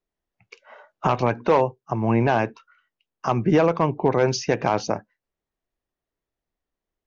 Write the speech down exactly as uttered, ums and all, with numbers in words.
El rector, amoïnat, envia la concurrència a casa.